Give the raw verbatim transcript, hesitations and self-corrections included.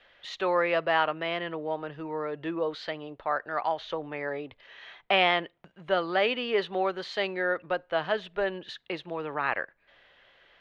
story about a man and a woman who were a duo singing partner, also married. And the lady is more the singer, but the husband is more the writer.